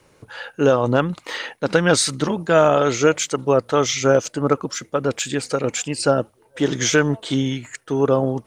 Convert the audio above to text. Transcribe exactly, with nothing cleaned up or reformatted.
Leonem. Natomiast druga rzecz to była to, że w tym roku przypada trzydziesta rocznica pielgrzymki, którą